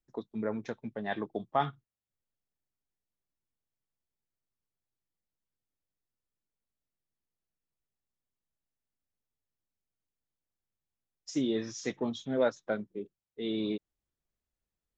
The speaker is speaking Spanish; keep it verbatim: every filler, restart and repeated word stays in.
acostumbra mucho a acompañarlo con pan. Sí, es- se consume bastante.